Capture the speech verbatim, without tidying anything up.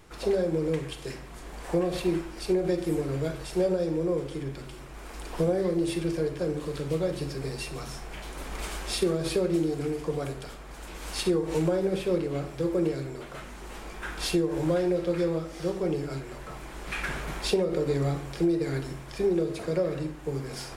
朽ちないものを着て、この死ぬべきものが死なないものを着るとき、このように記された御言葉が実現します。死は勝利に飲み込まれた。死よ、お前の勝利はどこにあるのか。死よ、お前の棘はどこにあるのか。死の棘は罪であり、罪の力は律法です。